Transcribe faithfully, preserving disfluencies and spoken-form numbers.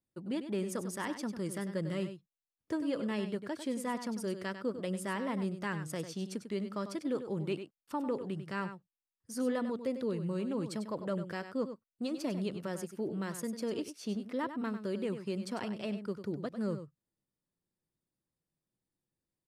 được biết đến rộng rãi trong thời gian gần đây. Thương hiệu này được các chuyên gia trong giới cá cược đánh giá là nền tảng giải trí trực tuyến có chất lượng ổn định, phong độ đỉnh cao. Dù là một tên tuổi mới nổi trong cộng đồng cá cược, những trải nghiệm và dịch vụ mà sân chơi X chín Club mang tới đều khiến cho anh em cược thủ bất ngờ.